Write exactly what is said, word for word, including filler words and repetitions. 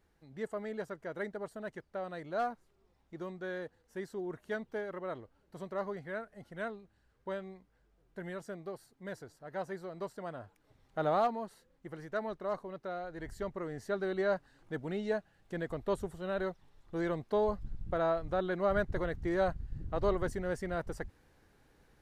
diez familias, cerca de treinta personas que estaban aisladas y donde se hizo urgente repararlo. Estos son trabajos que en general, en general pueden terminarse en dos meses. Acá se hizo en dos semanas. Alabamos y felicitamos el trabajo de nuestra Dirección Provincial de Vialidad de Punilla, quienes con todos sus funcionarios lo dieron todo para darle nuevamente conectividad a todos los vecinos y vecinas de este sector.